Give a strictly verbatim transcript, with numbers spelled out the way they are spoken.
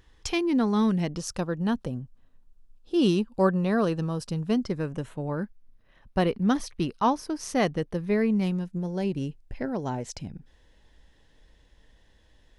Tanyan alone had discovered nothing. He, ordinarily the most inventive of the four, but it must be also said that the very name of Milady paralyzed him.